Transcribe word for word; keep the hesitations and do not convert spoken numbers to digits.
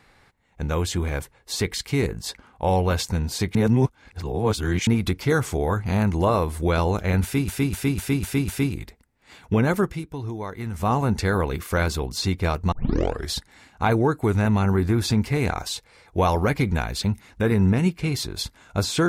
And those who have six kids, all less than six years, need to care for and love well and feed, feed, feed, feed, feed, feed. Whenever people who are involuntarily frazzled seek out my voice, I work with them on reducing chaos, while recognizing that in many cases, a certain